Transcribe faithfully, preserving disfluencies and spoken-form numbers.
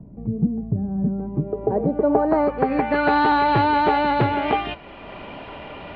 अज तुम ईदा